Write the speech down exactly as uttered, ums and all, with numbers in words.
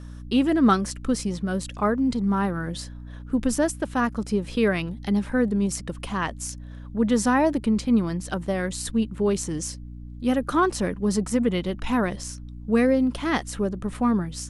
Even amongst Pussy's most ardent admirers, who possess the faculty of hearing and have heard the music of cats, would desire the continuance of their sweet voices. Yet a concert was exhibited at Paris, wherein cats were the performers.